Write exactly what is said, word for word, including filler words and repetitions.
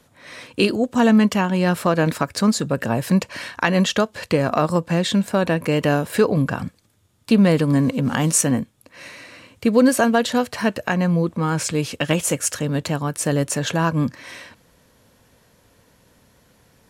E U-Parlamentarier fordern fraktionsübergreifend einen Stopp der europäischen Fördergelder für Ungarn. Die Meldungen im Einzelnen. Die Bundesanwaltschaft hat eine mutmaßlich rechtsextreme Terrorzelle zerschlagen.